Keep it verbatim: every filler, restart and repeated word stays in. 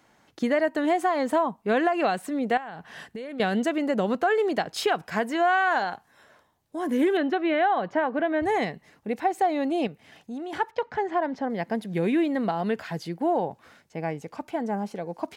기다렸던 회사에서 연락이 왔습니다. 내일 면접인데 너무 떨립니다. 취업 가져와. 와, 내일 면접이에요. 자, 그러면은 우리 팔사이오님 이미 합격한 사람처럼 약간 좀 여유 있는 마음을 가지고 제가 이제 커피 한잔 하시라고 커피